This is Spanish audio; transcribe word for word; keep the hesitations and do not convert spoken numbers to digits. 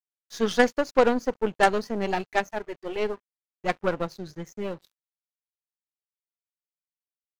Sus restos fueron sepultados en el Alcázar de Toledo, de acuerdo a sus deseos.